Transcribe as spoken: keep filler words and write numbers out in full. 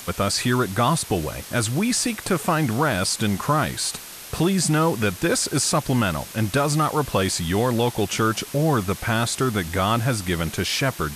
with us here at Gospel Way as we seek to find rest in Christ. Please note that this is supplemental and does not replace your local church or the pastor that God has given to shepherd